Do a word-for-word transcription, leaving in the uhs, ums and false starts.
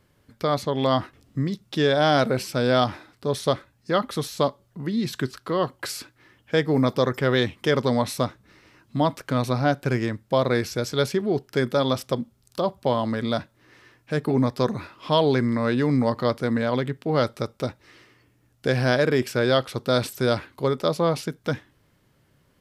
Taas ollaan mikkien ääressä ja tuossa jaksossa viisikymmentäkaksi Hekunator kävi kertomassa matkaansa Hattrickin parissa ja sillä sivuttiin tällaista tapaa, millä Hekunator hallinnoi Junnu Akatemia. Olikin puhetta, että tehdään erikseen jakso tästä ja koitetaan saada sitten